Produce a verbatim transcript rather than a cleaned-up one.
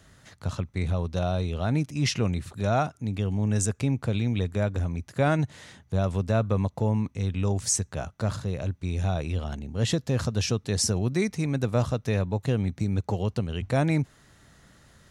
כך על פי ההודעה האיראנית, איש לא נפגע, נגרמו נזקים קלים לגג המתקן, והעבודה במקום לא הופסקה, כך על פי האיראנים. רשת חדשות סעודית היא מדווחת הבוקר מפי מקורות אמריקנים,